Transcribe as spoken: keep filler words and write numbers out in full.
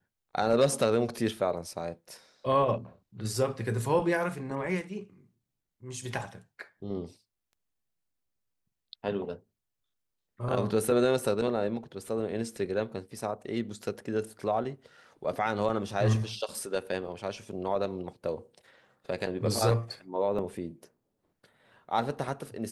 انا بستخدمه كتير فعلا ساعات. اه بالظبط كده، فهو بيعرف النوعية دي مش بتاعتك. امم حلو ده. انا كنت اه بستخدم دايما استخدمه انا ايام ما كنت بستخدم انستجرام، كان في ساعات ايه بوستات كده تطلع لي، وفعلا هو انا مش عايز اشوف اه الشخص ده فاهم، او مش عايز اشوف النوع ده من المحتوى، فكان بيبقى فعلا بالظبط. الموضوع ده مفيد. عارف انت حتى في